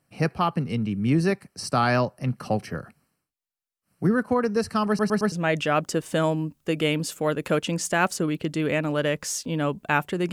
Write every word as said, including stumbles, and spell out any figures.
hip-hop and indie music, style, and culture. We recorded this conversation. It's my job to film the games for the coaching staff so we could do analytics, you know, after the